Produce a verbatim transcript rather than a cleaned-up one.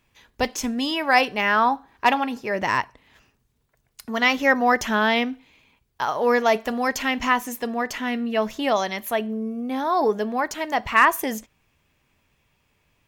But to me right now, I don't want to hear that. When I hear more time, or like the more time passes, the more time you'll heal. And it's like, no, the more time that passes,